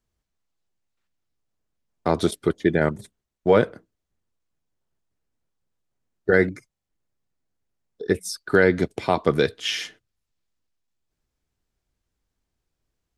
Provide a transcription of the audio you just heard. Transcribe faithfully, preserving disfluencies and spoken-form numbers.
I'll just put you down. What? Greg? It's Greg Popovich.